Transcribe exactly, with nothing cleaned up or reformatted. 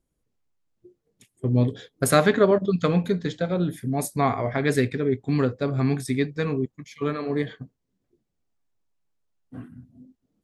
في الموضوع. بس على فكرة برضو انت ممكن تشتغل في مصنع او حاجة زي كده، بيكون مرتبها مجزي جدا وبيكون شغلانة مريحة.